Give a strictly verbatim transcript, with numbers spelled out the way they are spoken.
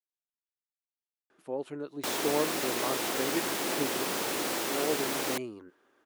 For alternately stormed or demonstrated, his works were all in vain.